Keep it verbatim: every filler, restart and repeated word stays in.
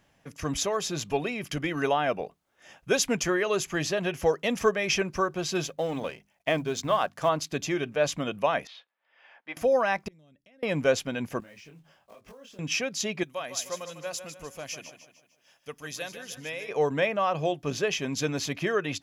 from sources believed to be reliable. This material is presented for information purposes only and does not constitute investment advice. Before acting on any investment information, a person should seek advice from an investment professional. The presenters may or may not hold positions in the securities